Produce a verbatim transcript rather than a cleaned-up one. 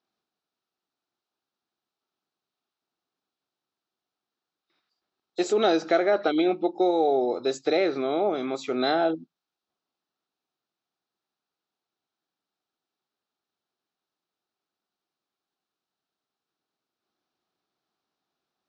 Es una descarga también un poco de estrés, ¿no? Emocional.